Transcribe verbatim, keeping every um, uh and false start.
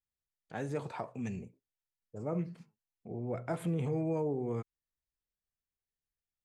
عايز ياخد حقه مني. تمام. ووقفني هو